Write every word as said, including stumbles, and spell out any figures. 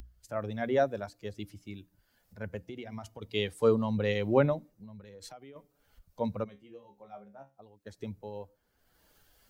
extraordinaria, de las que es difícil repetir, y además porque fue un hombre bueno, un hombre sabio, comprometido con la verdad, algo que es tiempo